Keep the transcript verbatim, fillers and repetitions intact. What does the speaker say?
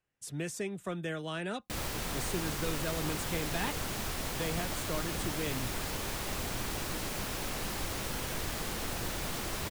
It's missing from their lineup. As soon as those elements came back, they have started to win